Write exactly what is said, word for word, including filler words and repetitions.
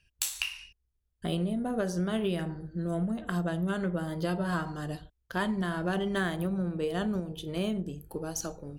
Ainembabazi Mariam n'omwe aha banywani bangye abahamara kandi naaba ari nanye omu mbeera nungi n'embi kubaasa kumpa